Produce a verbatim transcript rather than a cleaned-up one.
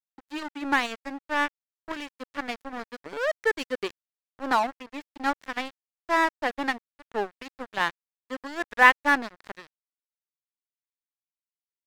जिउ बीमा एजेन्टफ्रा पलिसि फाननाय समाव जोबोद गोदै गोदै उनाव बिनि सिङाव थानाय फिसा फिसा गोनांथिफोरखौ बेखेवब्ला जोबोद राग जानो ओंखारो।